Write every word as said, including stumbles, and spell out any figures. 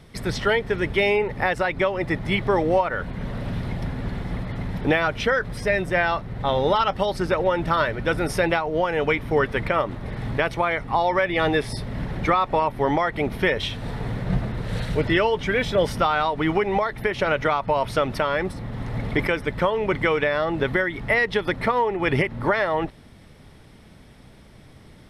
The strength of the gain as I go into deeper water. Now Chirp sends out a lot of pulses at one time. It doesn't send out one and wait for it to come. That's why already on this drop off we're marking fish. With the old traditional style, we wouldn't mark fish on a drop off sometimes because the cone would go down, the very edge of the cone would hit ground.